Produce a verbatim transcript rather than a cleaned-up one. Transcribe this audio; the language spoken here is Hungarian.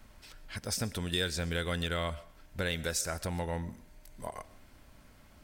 Hát azt nem tudom, hogy érzelmileg annyira beleinvestáltam magam